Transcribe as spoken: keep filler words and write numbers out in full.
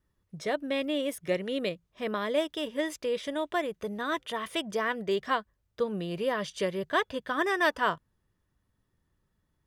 जब मैंने इस गर्मी में हिमालय के हिल स्टेशनों पर इतना ट्रैफिक जाम देखा तो मेरे आश्चर्य का ठिकाना न था।